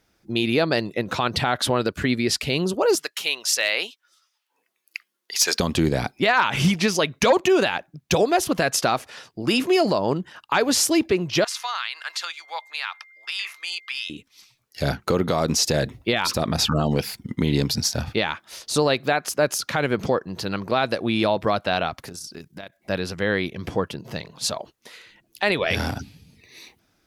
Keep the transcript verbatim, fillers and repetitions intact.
medium and, and contacts one of the previous kings. What does the king say? He says, don't do that. Yeah, he just like, don't do that. Don't mess with that stuff. Leave me alone. I was sleeping just fine until you woke me up. Leave me be. Yeah, go to God instead. Yeah. Stop messing around with mediums and stuff. Yeah. So like that's that's kind of important. And I'm glad that we all brought that up because that, that is a very important thing. So anyway. Yeah.